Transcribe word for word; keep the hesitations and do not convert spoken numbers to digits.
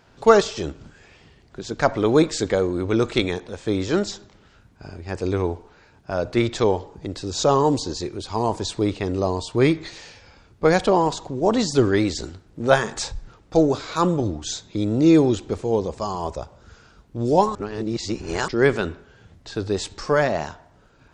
question, because a couple of weeks ago we were looking at Ephesians. Uh, we had a little uh, detour into the Psalms as it was Harvest Weekend last week. But we have to ask, what is the reason that Paul humbles, he kneels before the Father? What and is he driven to this prayer